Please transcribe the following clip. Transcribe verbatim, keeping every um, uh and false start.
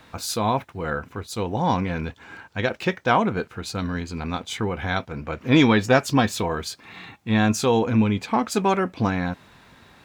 a software for so long, and I got kicked out of it for some reason. I'm not sure what happened, but anyways, that's my source. And so, and when he talks about our plan,